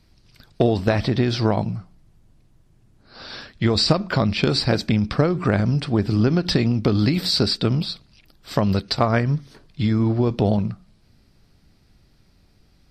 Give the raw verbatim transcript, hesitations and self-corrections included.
or that it is wrong. Your subconscious has been programmed with limiting belief systems from the time you were born.